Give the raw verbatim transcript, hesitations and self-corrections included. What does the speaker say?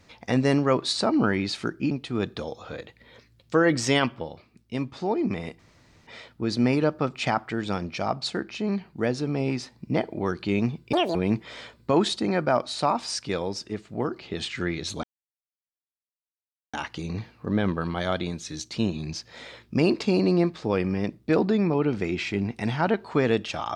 and then wrote summaries for into adulthood. For example, employment was made up of chapters on job searching, resumes, networking, interviewing, boasting about soft skills if work history is lacking. Remember, my audience is teens. Maintaining employment, building motivation, and how to quit a job.